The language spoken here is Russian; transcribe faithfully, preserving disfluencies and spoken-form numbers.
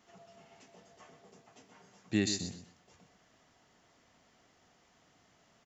песни